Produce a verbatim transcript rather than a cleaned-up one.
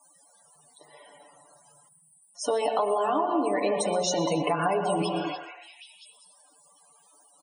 So like allowing your intuition to guide you